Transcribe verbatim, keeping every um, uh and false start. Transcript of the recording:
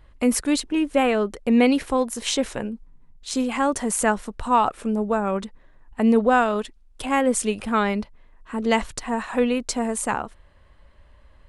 Inscrutably veiled in many folds of chiffon, she held herself apart from the world, and the world, carelessly kind, had left her wholly to herself.